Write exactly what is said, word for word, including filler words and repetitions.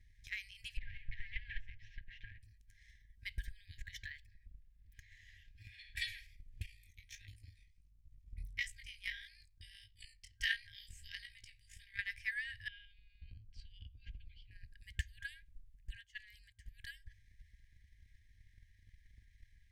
keinen individuellen Kalender selbst zu gestalten. Mit Betonung auf gestalten. Entschuldigung. Erst mit den Jahren äh, und dann auch vor allem mit dem Buch von Rhoda Carroll ähm, zur ursprünglichen Methode, Bullet Journaling Methode.